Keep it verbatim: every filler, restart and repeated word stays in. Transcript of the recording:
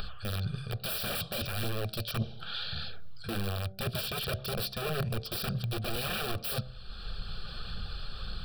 Øh, der er også balance af de to. Øh, derfor synes jeg, at det er stadig interessant, fordi det er jo